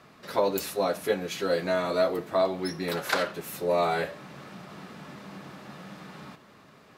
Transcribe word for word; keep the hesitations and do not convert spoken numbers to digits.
Call this fly finished right now. That would probably be an effective fly.